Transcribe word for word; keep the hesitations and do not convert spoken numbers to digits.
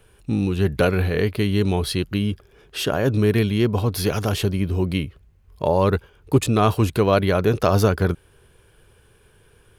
مجھے ڈر ہے کہ یہ موسیقی شاید میرے لیے بہت زیادہ شدید ہوگی اور کچھ ناخوشگوار یادیں تازہ کر۔